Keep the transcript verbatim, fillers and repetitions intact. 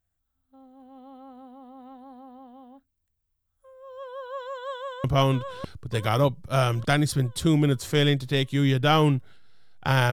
Pound, but they got up. Um, Danny spent two minutes failing to take Yuya down. Um,